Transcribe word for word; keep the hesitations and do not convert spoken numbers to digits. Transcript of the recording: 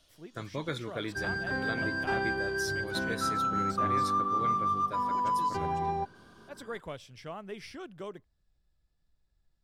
Tampoc es localitzen en l'àmbit d'hàbitats o espècies prioritàries que puguen resultar afectats per la Xina. That's a great question, Sean. They should go to